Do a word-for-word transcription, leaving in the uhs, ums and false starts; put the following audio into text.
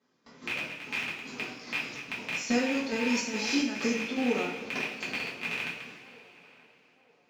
салют алиса афина ты дура